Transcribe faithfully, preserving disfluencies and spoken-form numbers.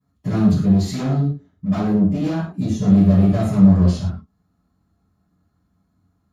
transgresión, valentía y solidaridad amorosa.